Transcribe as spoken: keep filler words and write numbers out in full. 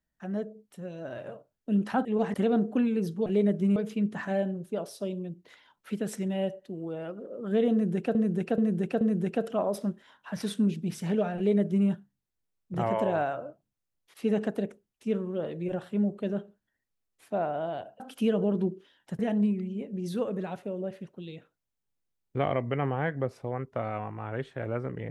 امتحانات آه، الامتحانات الواحد تقريبا كل اسبوع لنا الدنيا في امتحان وفي اساينمنت وفي تسليمات، وغير ان الدكاتره الدكاتره الدكاتره الدكاتره اصلا حاسسهم مش بيسهلوا علينا الدنيا. اه. دكاتره في دكاتره كتير بيرخموا كده، فكتيره برضو يعني بيزوق بالعافيه والله في الكليه. لا ربنا معاك، بس هو انت معلش، يا لازم